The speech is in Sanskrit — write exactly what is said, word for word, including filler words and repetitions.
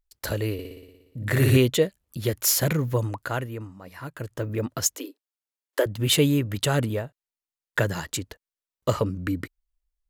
स्थले, गृहे च यत् सर्वं कार्यं मया कर्तव्यम् अस्ति तद्विषये विचार्य कदाचित् अहं बिभेमि।